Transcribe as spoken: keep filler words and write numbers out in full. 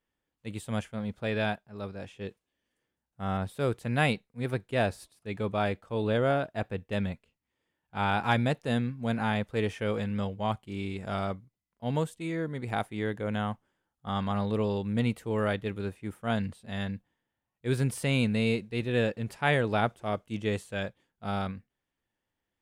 Thank you so much for letting me play that. I love that shit. Uh, so tonight we have a guest. They go by Cholera Epidemic. Uh, I met them when I played a show in Milwaukee uh, almost a year, maybe half a year ago now, um, on a little mini tour I did with a few friends, and it was insane. They they did an entire laptop D J set. Um,